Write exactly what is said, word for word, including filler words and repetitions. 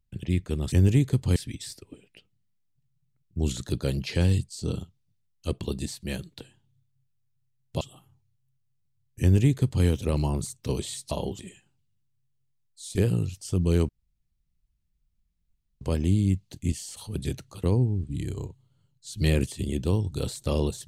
Энрико, нас... Энрико посвистывают. Музыка кончается, аплодисменты. Пауза. Энрико поет романс Тости. Сердце мое болит и сходит кровью, смерти недолго осталось.